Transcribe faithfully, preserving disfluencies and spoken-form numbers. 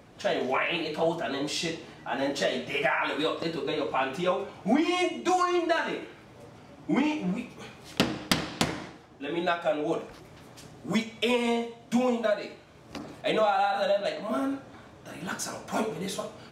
Try to whine it out and them shit, and then try to dig all the way up there to get your panty out. We ain't doing that. We, we, let me knock on wood. We ain't doing that. I know a lot of them like, man, that relax on point with this one.